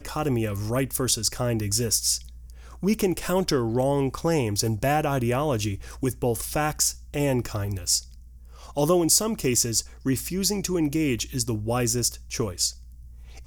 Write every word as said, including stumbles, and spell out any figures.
dichotomy of right versus kind exists. We can counter wrong claims and bad ideology with both facts and kindness, although in some cases, refusing to engage is the wisest choice.